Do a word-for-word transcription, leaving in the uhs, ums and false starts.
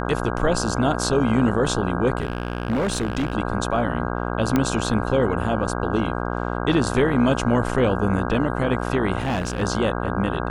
If the press is not so universally wicked, nor so deeply conspiring, as Mister Sinclair would have us believe, it is very much more frail than the democratic theory has as yet admitted.